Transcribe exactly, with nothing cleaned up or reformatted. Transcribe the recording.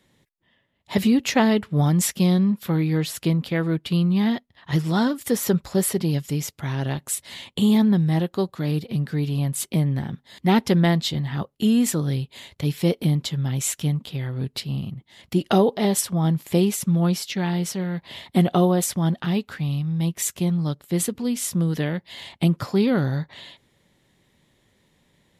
Have you tried OneSkin for your skincare routine yet? I love the simplicity of these products and the medical-grade ingredients in them, not to mention how easily they fit into my skincare routine. The O S one Face Moisturizer and O S one Eye Cream make skin look visibly smoother and clearer,